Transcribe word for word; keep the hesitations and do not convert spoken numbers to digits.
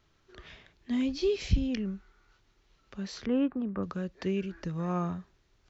найди фильм последний богатырь два